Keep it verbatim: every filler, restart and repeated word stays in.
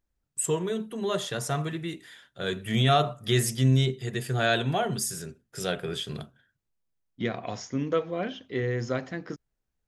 Sormayı unuttum Ulaş ya. Sen böyle bir e, dünya gezginliği hedefin hayalin var mı sizin kız arkadaşınla? Ya aslında var. Ee, zaten kız